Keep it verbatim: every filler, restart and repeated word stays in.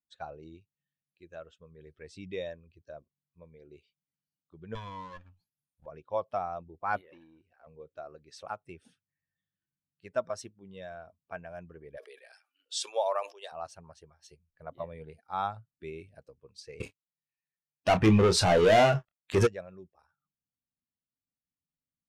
sekali. Kita harus memilih presiden, kita memilih gubernur, wali kota, bupati, yeah. anggota legislatif. Kita pasti punya pandangan berbeda-beda. Semua orang punya alasan masing-masing. Kenapa yeah. memilih A, B, ataupun C. Tapi menurut saya, kita jangan lupa.